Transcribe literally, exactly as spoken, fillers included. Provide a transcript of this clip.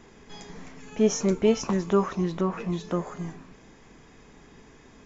песня песня сдохни сдохни сдохни